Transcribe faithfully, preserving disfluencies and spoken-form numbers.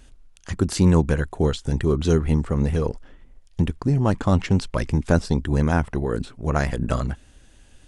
I could see no better course than to observe him from the hill, and to clear my conscience by confessing to him afterwards what I had done.